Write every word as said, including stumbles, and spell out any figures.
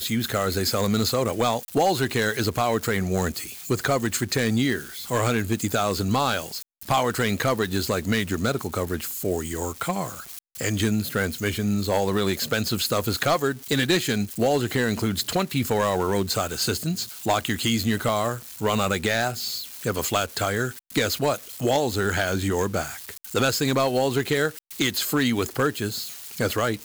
used cars they sell in Minnesota. Well, Walser Care is a powertrain warranty with coverage for ten years or one hundred fifty thousand miles. Powertrain coverage is like major medical coverage for your car. Engines, transmissions, all the really expensive stuff is covered. In addition, Walser Care includes twenty-four hour roadside assistance. Lock your keys in your car, run out of gas, you have a flat tire. Guess what? Walser has your back. The best thing about Walser Care? It's free with purchase. That's right.